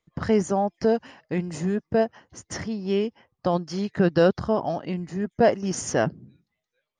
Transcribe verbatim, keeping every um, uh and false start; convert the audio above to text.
présentent une jupe striée tandis que d'autres ont une jupe lisse.